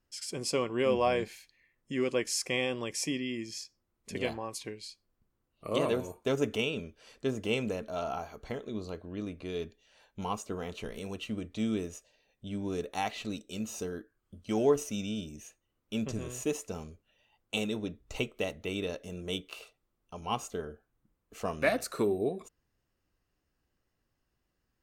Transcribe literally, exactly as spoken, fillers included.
And so in real mm-hmm. life, you would like scan like C Ds to yeah. get monsters. Oh. Yeah, there was, there was a game. There's a game that uh, apparently was like really good, Monster Rancher. And what you would do is you would actually insert your C Ds into mm-hmm. the system, and it would take that data and make a monster from That's that. cool.